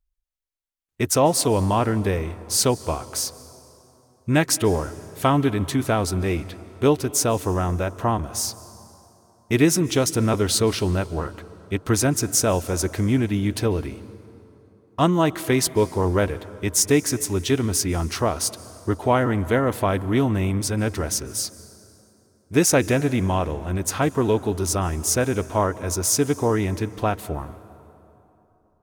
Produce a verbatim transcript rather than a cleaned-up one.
It's also a modern-day soapbox. Nextdoor, founded in two thousand eight, built itself around that promise. It isn't just another social network, it presents itself as a community utility. Unlike Facebook or Reddit, it stakes its legitimacy on trust, requiring verified real names and addresses. This identity model and its hyperlocal design set it apart as a civic-oriented platform.